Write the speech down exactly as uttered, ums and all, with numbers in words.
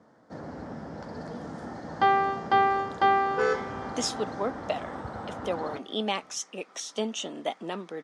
This would work better if there were an Emacs extension that numbered